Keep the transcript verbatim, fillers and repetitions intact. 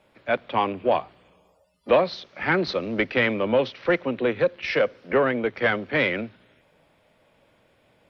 at Thanh Hoa. Thus, Hansen became the most frequently hit ship during the campaign